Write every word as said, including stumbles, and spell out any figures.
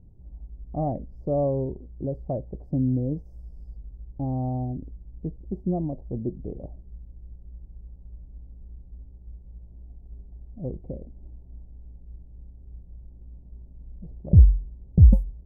Alright, so let's try fixing this. Um, it's, it's not much of a big deal. Okay. Let's play.